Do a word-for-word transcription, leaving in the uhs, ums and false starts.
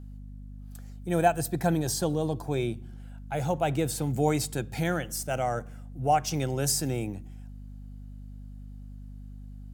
You know, without this becoming a soliloquy, I hope I give some voice to parents that are watching and listening